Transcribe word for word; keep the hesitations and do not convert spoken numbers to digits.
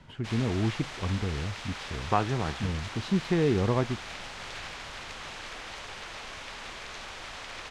수준의 오십 언더예요. 밑에. 맞아요, 맞아요. 네, 그 신체의 여러 가지